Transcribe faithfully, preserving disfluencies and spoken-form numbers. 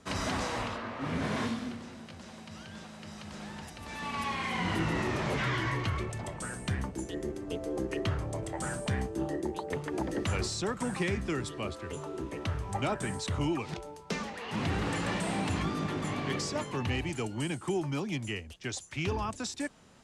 A Circle K Thirst Buster. Nothing's cooler. Except for maybe the Win a Cool Million game. Just peel off the stick.